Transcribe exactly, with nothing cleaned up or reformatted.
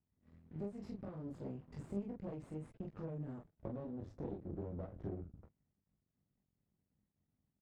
visited Barnsley to see the places he'd grown up. I made a mistake of going back to